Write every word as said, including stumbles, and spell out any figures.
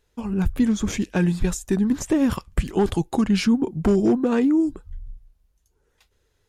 la philosophie à l'université de Münster, puis entre au Collegium Borromaeum.